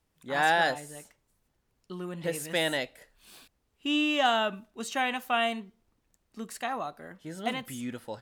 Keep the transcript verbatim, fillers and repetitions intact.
Yes. Oscar Isaac. Llewyn Davis. Hispanic. He um, was trying to find Luke Skywalker. He has the most beautiful